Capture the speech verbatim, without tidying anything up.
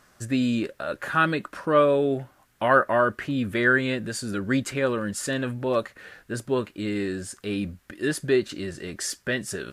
the uh, Comic Pro R R P variant. This is the retailer incentive book. This book is a this bitch is expensive.